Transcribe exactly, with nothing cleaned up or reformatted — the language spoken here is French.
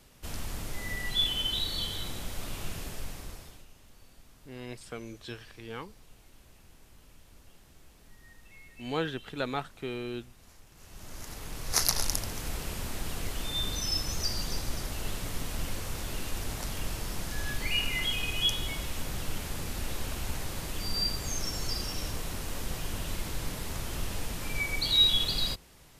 Hmm, ça me dit rien. Moi, j'ai pris la marque. euh,